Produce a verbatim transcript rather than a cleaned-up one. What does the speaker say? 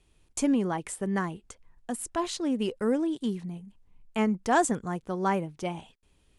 Timmy likes the night, especially the early evening, and doesn't like the light of day.